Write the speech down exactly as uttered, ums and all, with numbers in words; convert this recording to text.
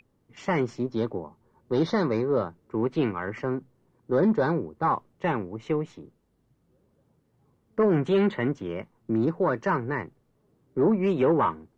善习结果，为善为恶逐境而生，轮转五道，暂无休息。动经沉结，迷惑障难，如鱼有网，